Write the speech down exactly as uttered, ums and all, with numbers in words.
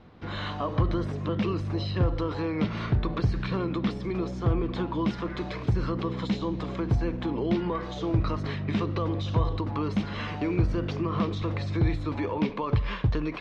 Aber das Battle ist nicht Herr der Ringe. Du bist so klein, du bist minus ein Meter groß. Fuck, du trinkst sicher der Verstand, du fällst direkt in Ohnmacht. Schon krass, wie verdammt schwach du bist. Junge, selbst ein Handschlag ist für dich so wie Ong Bak. Deine